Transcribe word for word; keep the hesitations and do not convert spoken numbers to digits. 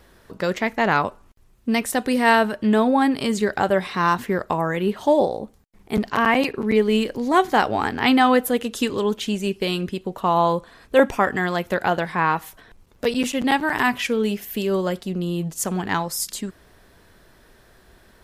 Go check that out. Next up we have no one is your other half, you're already whole. And I really love that one. I know it's like a cute little cheesy thing people call their partner like their other half, but you should never actually feel like you need someone else to